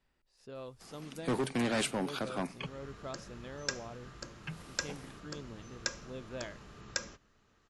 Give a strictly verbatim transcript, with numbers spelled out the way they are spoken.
So, some of them Heel goed, meneer Rijsboom, gaat gang. Rode across the narrow water and came to Greenland and lived there.